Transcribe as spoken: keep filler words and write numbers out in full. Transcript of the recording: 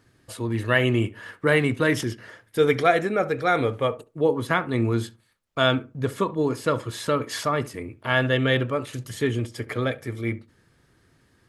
all these rainy, rainy places. So the it didn't have the glamour, but what was happening was um, the football itself was so exciting, and they made a bunch of decisions to collectively